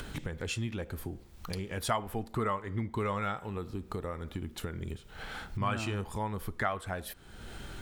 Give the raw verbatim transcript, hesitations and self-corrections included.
bent als je niet lekker voelt. En het zou bijvoorbeeld corona, ik noem corona omdat corona natuurlijk trending is. Maar ja. als je gewoon een verkoudheid